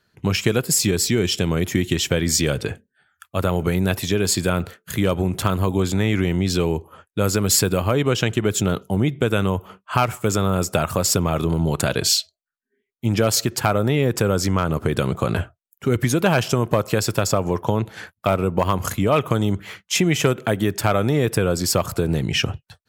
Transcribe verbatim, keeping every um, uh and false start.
مشکلات سیاسی و اجتماعی توی کشوری زیاده. آدمو به این نتیجه رسیدن خیابون تنها گزینه‌ای روی میزه و لازم صداهایی باشن که بتونن امید بدن و حرف بزنن از درخواست مردم معترض. اینجاست که ترانه اعتراضی معنا پیدا میکنه. تو اپیزود هشتم پادکست تصور کن قراره با هم خیال کنیم چی میشد اگه ترانه اعتراضی ساخته نمیشد.